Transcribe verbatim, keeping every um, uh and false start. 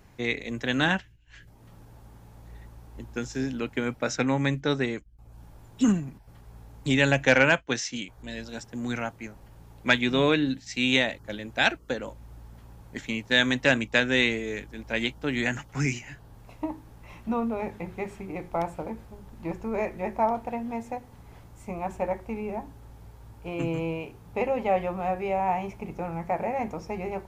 eh, entrenar. Entonces lo que me pasó al momento de ir a la carrera, pues sí, me desgasté muy rápido. Me ayudó el sí a calentar, pero definitivamente a la mitad de, del trayecto yo ya no podía. No, no, es que sí pasa. Yo estuve, yo estaba tres meses sin hacer actividad, eh, pero ya yo me había inscrito en una carrera, entonces yo dije,